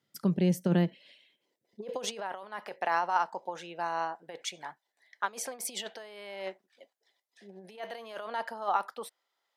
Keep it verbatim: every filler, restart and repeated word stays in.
v priestore nepožíva rovnaké práva, ako požíva väčšina. A myslím si, že to je vyjadrenie rovnakého aktu